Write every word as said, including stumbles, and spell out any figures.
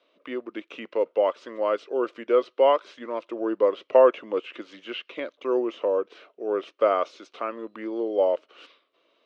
be able to keep up boxing-wise. Or if he does box, you don't have to worry about his power too much because he just can't throw as hard or as fast. His timing will be a little off.